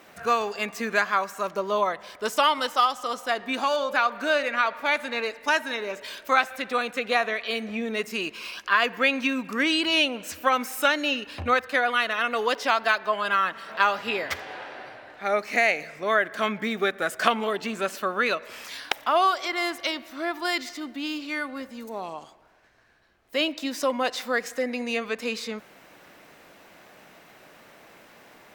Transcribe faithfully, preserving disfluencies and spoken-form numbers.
go into the house of the Lord. The psalmist also said, behold how good and how pleasant it is, pleasant it is for us to join together in unity. I bring you greetings from sunny North Carolina. I don't know what y'all got going on out here. Okay, Lord, come be with us. Come, Lord Jesus, for real. Oh, it is a privilege to be here with you all. Thank you so much for extending the invitation.